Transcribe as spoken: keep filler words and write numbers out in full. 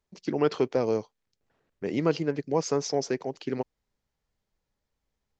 kilomètres par heure. Mais imagine avec moi cinq cent cinquante kilomètres.